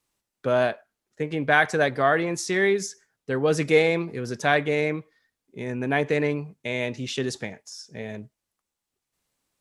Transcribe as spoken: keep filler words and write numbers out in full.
But thinking back to that Guardians series, there was a game. It was a tied game in the ninth inning, and he shit his pants. And